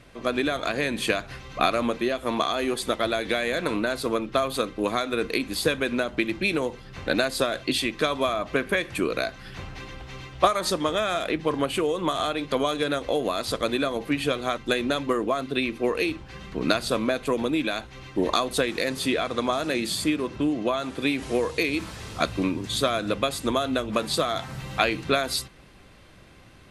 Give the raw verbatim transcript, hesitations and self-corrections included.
ang kanilang ahensya para matiyak ang maayos na kalagayan ng nasa one thousand two hundred eighty-seven na Pilipino na nasa Ishikawa Prefecture. Para sa mga impormasyon, maaaring tawagan ng O W A sa kanilang official hotline number one three four eight kung nasa Metro Manila, kung outside N C R naman ay zero two one three four eight at kung sa labas naman ng bansa ay plus